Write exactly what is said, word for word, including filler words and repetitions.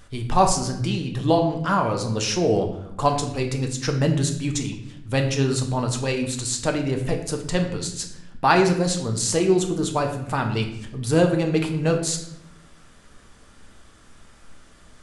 He passes indeed long hours on the shore, contemplating its tremendous beauty, ventures upon its waves to study the effects of tempests, buys a vessel and sails with his wife and family, observing and making notes